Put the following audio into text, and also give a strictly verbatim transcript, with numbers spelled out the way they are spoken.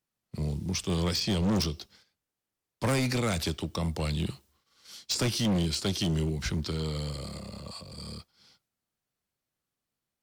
Вот, потому что Россия может проиграть эту кампанию с такими, с такими, в общем-то,